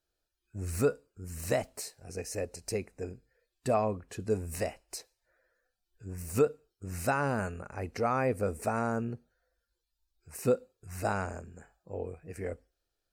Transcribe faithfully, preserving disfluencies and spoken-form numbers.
V, vet, as I said, to take the dog to the vet. V, van, I drive a van. V, van. Or if you're